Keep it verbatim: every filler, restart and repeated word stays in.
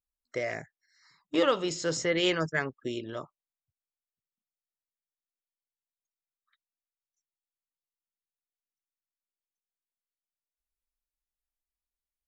Te. Io l'ho visto sereno, tranquillo.